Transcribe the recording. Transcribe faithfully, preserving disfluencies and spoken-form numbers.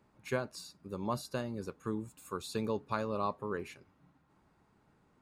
Jets, the Mustang is approved for single pilot operation.